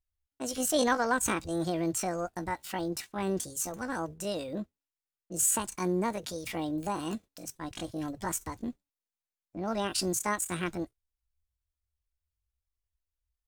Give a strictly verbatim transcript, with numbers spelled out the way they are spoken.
As you can see, not a lot's happening here until about frame twenty, so what I'll do is set another keyframe there, just by clicking on the plus button, and all the action starts to happen